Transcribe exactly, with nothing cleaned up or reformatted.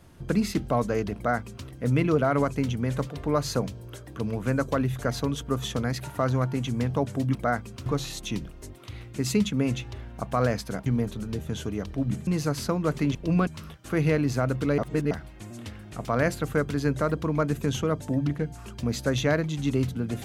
principal da EDEPAR é melhorar o atendimento à população, promovendo a qualificação dos profissionais que fazem o atendimento ao público assistido. Recentemente, a palestra Atendimento da Defensoria Pública, Organização do Atendimento Humano, foi realizada pela EDEPAR. A palestra foi apresentada por uma defensora pública, uma estagiária de Direito da Defensoria